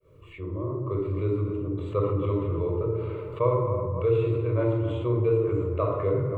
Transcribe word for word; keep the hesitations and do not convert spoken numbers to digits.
филма, който излезе от доста по джок Траволта. Това беше една изключително детска задатка.